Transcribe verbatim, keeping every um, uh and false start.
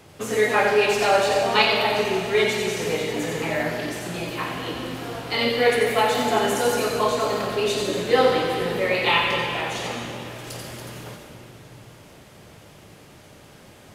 Consider how D H scholarship might effectively bridge these divisions and hierarchies in the academy, and encourage reflections on the socio-cultural implications of the building through the very act of